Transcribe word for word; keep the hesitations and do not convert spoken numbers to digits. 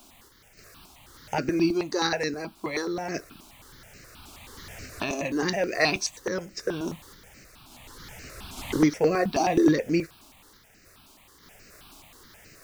I believe in God and I pray a lot. And I have asked him to, before I die, to let me